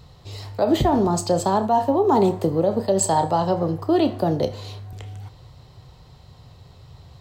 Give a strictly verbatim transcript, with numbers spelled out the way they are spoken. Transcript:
Ravishan master சார்பாகவும் அனைத்து உறவுகள் சார்பாகவும் கூறிக்கொண்டு